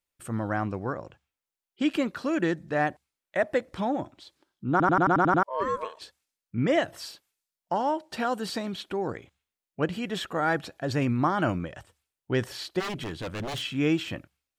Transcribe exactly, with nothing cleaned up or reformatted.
from around the world. He concluded that epic poems, not, not, not, not, not movies, myths, all tell the same story, what he describes as a monomyth, with stages of initiation,